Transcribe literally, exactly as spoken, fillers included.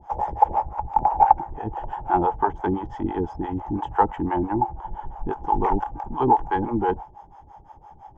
Okay. Now the first thing you see is the instruction manual. It's a little, little thin, but